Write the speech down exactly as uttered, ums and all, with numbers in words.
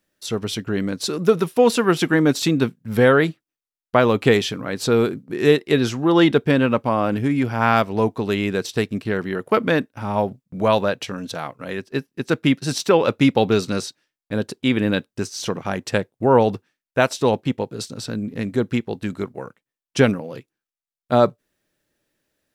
service agreements. So the, the full service agreements seem to vary by location, right? So it, it is really dependent upon who you have locally that's taking care of your equipment, how well that turns out, right? It's it, it's a people, it's still a people business, and it's, even in a, this sort of high tech world, that's still a people business, and and good people do good work generally. Uh,